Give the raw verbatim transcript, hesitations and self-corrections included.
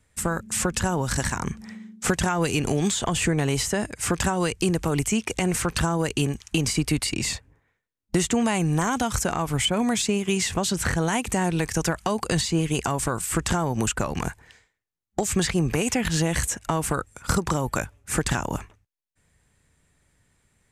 Ver, vertrouwen gegaan. Vertrouwen in ons als journalisten, vertrouwen in de politiek en vertrouwen in instituties. Dus toen wij nadachten over zomerseries, was het gelijk duidelijk dat er ook een serie over vertrouwen moest komen. Of misschien beter gezegd, over gebroken vertrouwen.